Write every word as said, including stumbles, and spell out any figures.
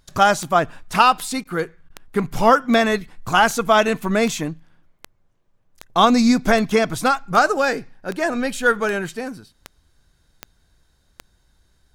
classified, top secret, compartmented, classified information on the UPenn campus. Not, by the way, again, make sure everybody understands this.